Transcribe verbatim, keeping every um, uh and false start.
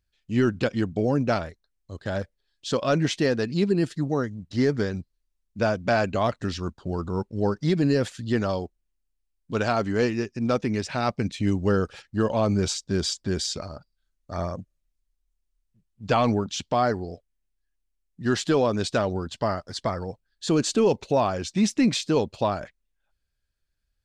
You're, you're born dying. Okay. So understand that even if you weren't given that bad doctor's report, or, or even if, you know, what have you, it, it, nothing has happened to you where you're on this, this, this, uh, uh, downward spiral, you're still on this downward spir spiral. So it still applies. These things still apply.